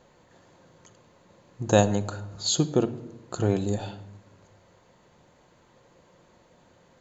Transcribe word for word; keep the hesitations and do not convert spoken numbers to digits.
даник супер крылья